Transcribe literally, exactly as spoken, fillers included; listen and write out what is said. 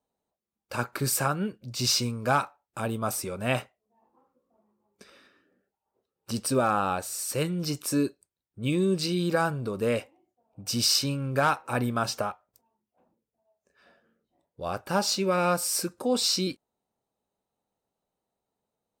たくさん自信がありますよね。実は先日ニュージーランドで地震がありました。私は少し